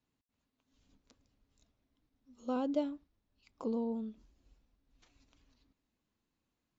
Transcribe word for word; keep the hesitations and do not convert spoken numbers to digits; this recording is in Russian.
влада и клоун